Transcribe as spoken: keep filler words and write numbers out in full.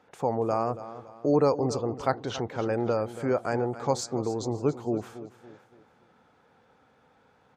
Formular oder unseren praktischen Kalender für einen kostenlosen Rückruf.